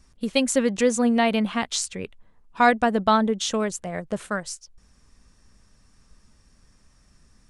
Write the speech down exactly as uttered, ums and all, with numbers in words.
He thinks of a drizzling night in Hatch Street, hard by the bonded shores there, the first.